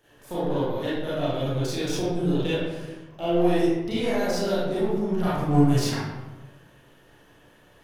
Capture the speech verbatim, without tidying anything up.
Fodbold og alt, hvad der, der ser sundheder der. Og øh, det er altså Liverpool, der har vundet sammen.